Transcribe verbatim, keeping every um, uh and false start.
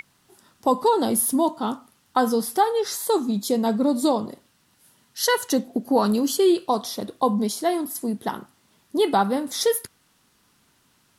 Pokonaj smoka, a zostaniesz sowicie nagrodzony. Szewczyk ukłonił się i odszedł, obmyślając swój plan. Niebawem wszystko